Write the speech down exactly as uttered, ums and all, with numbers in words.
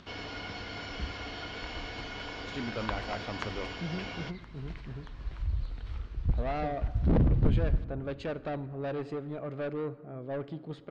Tím by tam nějaká šance byla. Uh-huh, uh-huh, uh-huh. Ale protože ten večer tam Larry zjevně odvedl velký kus